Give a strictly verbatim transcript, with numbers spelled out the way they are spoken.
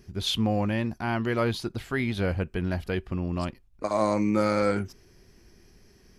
this morning and realised that the freezer had been left open all night. Oh no.